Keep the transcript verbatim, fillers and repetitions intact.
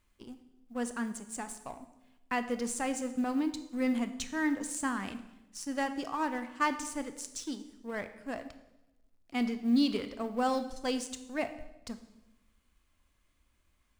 was unsuccessful. At the decisive moment, Grim had turned aside so that the otter had to set its teeth where it could, and it needed a well-placed grip to